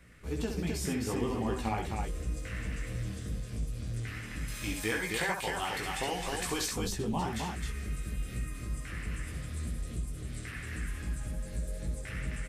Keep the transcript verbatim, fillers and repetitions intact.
It just it makes just things a little more tight. Be very careful not to pull or twist them too much.